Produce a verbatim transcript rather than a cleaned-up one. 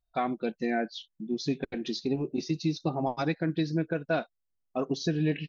काम करते हैं आज दूसरी कंट्रीज के लिए, वो इसी चीज को हमारे कंट्रीज में करता और उससे रिलेटेड